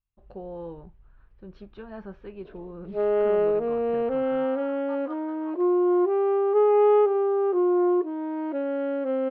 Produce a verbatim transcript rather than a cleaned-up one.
좋고 좀 집중해서 쓰기 좋은 그런 노래인 것 같아요.